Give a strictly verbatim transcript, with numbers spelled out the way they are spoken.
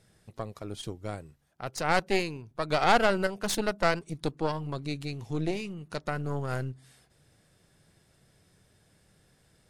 pangkalusugan. At sa ating pag-aaral ng kasulatan, ito po ang magiging huling katanungan